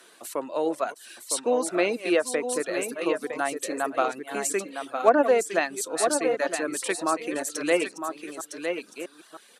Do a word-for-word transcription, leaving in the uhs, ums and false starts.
from over. Schools may be affected as the COVID nineteen number are increasing. What are their plans? Also saying that uh, matric marking is delayed.